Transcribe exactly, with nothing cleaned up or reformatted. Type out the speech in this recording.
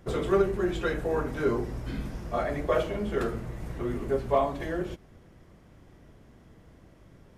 So it's really pretty straightforward to do. Uh, any questions, or do we get the volunteers?